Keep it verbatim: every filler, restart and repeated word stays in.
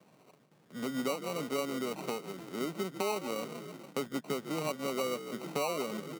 But you don't want to go into a court. The reason for that is because you have nowhere else to tell them